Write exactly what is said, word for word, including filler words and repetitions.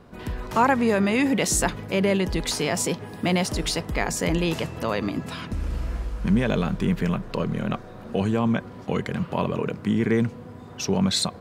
Arvioimme yhdessä edellytyksiäsi menestyksekkääseen liiketoimintaan. Me mielellään Team Finland -toimijoina ohjaamme oikeiden palveluiden piiriin Suomessa